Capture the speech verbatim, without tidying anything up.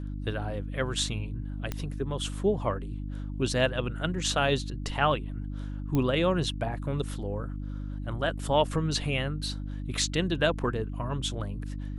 that I have ever seen. I think the most foolhardy was that of an undersized Italian who lay on his back on the floor and let fall from his hands, extended upward at arm's length,